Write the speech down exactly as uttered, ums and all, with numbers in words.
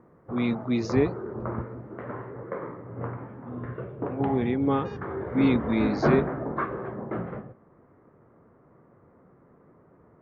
wigwize nk'uburima wigwize